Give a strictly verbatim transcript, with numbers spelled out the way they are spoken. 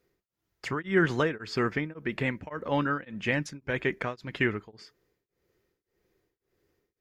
Three years later Cerveno became part owner in Janssen Beckett Cosmeceuticals.